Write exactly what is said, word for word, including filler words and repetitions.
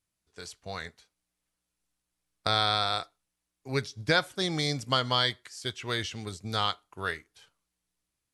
at this point. Uh, which definitely means my mic situation was not great.